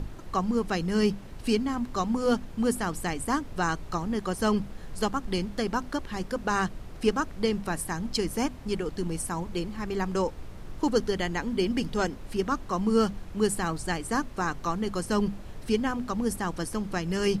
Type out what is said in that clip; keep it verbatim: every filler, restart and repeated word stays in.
có mưa vài nơi, phía Nam có mưa, mưa rào rải rác và có nơi có dông. Gió Bắc đến Tây Bắc cấp hai, cấp ba, phía Bắc đêm và sáng trời rét, nhiệt độ từ mười sáu đến hai mươi lăm độ. Khu vực từ Đà Nẵng đến Bình Thuận, phía Bắc có mưa, mưa rào rải rác và có nơi có dông. Phía Nam có mưa rào và dông vài nơi,